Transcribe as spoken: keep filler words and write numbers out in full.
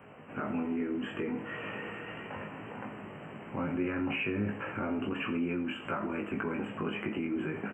that one used in like the M shape and literally used that way to go in. Suppose you could use it.